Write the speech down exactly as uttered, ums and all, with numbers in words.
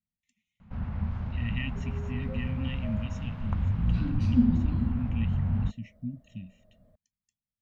Er hält sich sehr gerne im Wasser auf und hat eine außerordentlich große Sprungkraft.